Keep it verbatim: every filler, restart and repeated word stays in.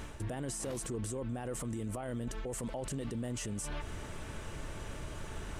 Banner's cells to absorb matter from the environment or from alternate dimensions.